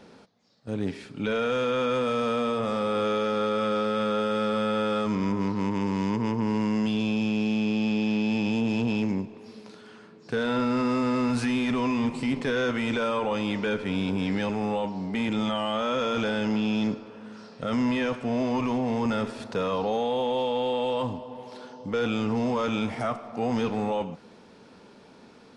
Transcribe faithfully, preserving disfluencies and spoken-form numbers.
ألف لام ميم تنزيل الكتاب لا ريب فيه من رب العالمين أم يقولون افتراه بل هو الحق من رب